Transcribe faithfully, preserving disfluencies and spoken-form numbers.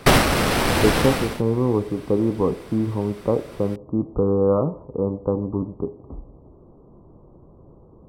The class assignment was to study about Chee Hong Tat, Shanti Pereira and Tan Boon Teik.